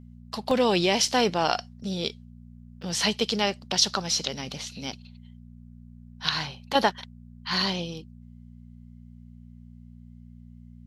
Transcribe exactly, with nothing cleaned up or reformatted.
心を癒したい場に最適な場所かもしれないですね。はい。ただ、はい。